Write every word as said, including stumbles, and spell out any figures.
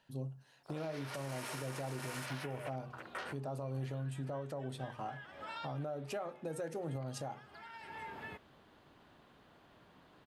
做，另外一方呢是在家里边去做饭、去打扫卫生、去照照顾小孩啊。那这样，那在这种情况下，